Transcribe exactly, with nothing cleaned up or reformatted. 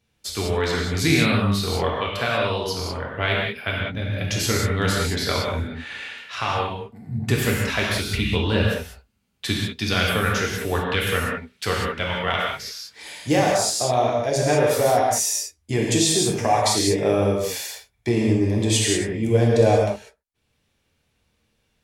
stores or museums or hotels, or right, and, and, and just sort of immersing yourself in how different types of people live to design furniture for different sort of demographics. Yes, uh, as a matter of fact, you know, just through the proxy of being in the industry, you end up